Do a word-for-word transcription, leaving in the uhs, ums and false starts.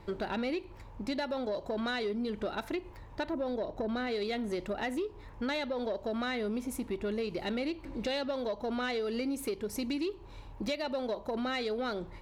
to Amérique, didabongo ko maayo Nil to Afrique, tatabongo ko maayo Yangtze to Asie, nayabongo ko maayo Mississippi to leydi Amérique, joyabongo ko maayo Yenisei to Sibiri, jegabongo ko maayo Wang